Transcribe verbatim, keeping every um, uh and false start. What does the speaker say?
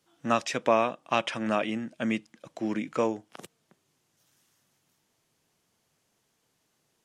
Ngakchiapa aa ṭhang nain a mit a ku rih ko.